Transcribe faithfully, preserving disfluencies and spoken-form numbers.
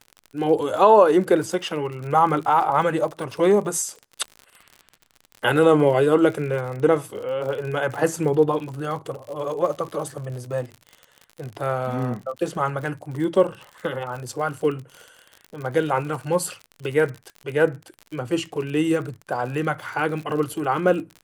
المو... اه يمكن السكشن والمعمل أع- عملي اكتر شويه بس. يعني انا ما عايز اقول لك ان عندنا في آه، الم- بحس الموضوع ده مضيع اكتر، آه، وقت اكتر اصلا بالنسبه لي. انت امم. لو تسمع عن مجال الكمبيوتر يعني صباح الفل. المجال اللي عندنا في مصر بجد بجد ما فيش كليه بتعلمك حاجه مقربه لسوق العمل